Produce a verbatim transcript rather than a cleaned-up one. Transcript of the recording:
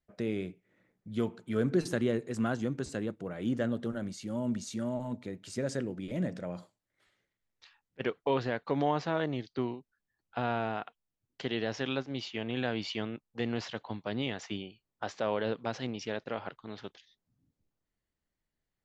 Te, yo, yo empezaría, es más, yo empezaría por ahí dándote una misión, visión, que quisiera hacerlo bien el trabajo. Pero, o sea, ¿cómo vas a venir tú a querer hacer las misiones y la visión de nuestra compañía si hasta ahora vas a iniciar a trabajar con nosotros?